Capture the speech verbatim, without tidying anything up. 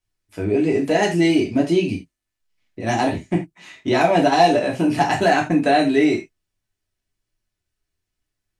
فبيقول لي انت قاعد ليه ما تيجي. يعني عارف يا عم تعالى تعالى يا عم انت قاعد ليه.